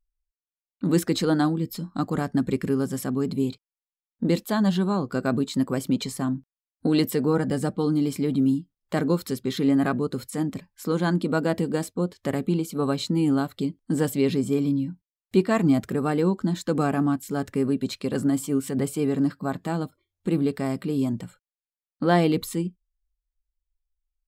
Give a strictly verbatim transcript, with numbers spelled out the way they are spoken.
Выскочила на улицу, аккуратно прикрыла за собой дверь. Берцан оживал, как обычно, к восьми часам. Улицы города заполнились людьми. Торговцы спешили на работу в центр, служанки богатых господ торопились в овощные лавки за свежей зеленью. Пекарни открывали окна, чтобы аромат сладкой выпечки разносился до северных кварталов, привлекая клиентов. Лаяли псы.